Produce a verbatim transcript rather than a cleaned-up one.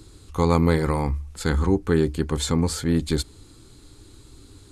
Коламейро – це групи, які по всьому світі